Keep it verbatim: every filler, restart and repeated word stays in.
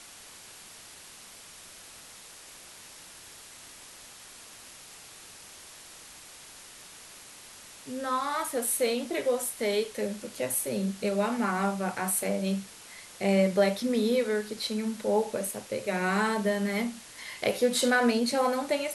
Nossa, eu sempre gostei, tanto que assim, eu amava a série é, Black Mirror, que tinha um pouco essa pegada, né? É que ultimamente ela não tem